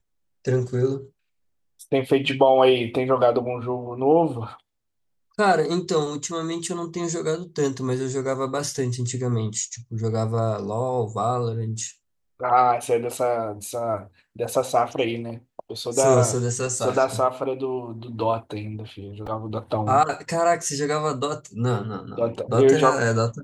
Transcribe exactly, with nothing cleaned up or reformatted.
Tranquilo. Você tem feito de bom aí? Tem jogado algum jogo novo? Cara, então, ultimamente eu não tenho jogado tanto, mas eu jogava bastante antigamente. Tipo, jogava LoL, Valorant. Ah, você é dessa, dessa, dessa safra aí, né? Eu sou Sou, sou da, dessa sou da safra. safra do, do Dota ainda, filho. Eu jogava o Dota um. Ah, caraca, você jogava Dota? Não, não, não. Dota, eu Dota jogo, é, é Dota.